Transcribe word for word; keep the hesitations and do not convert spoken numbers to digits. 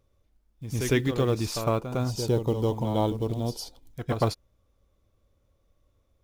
In seguito la disfatta si accordò con l'Albornoz e passò